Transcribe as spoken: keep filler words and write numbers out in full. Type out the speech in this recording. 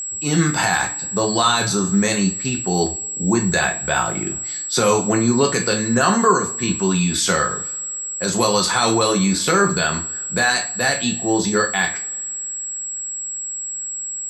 impact the lives of many people with that value. So when you look at the number of people you serve, as well as how well you serve them, that, that equals your act.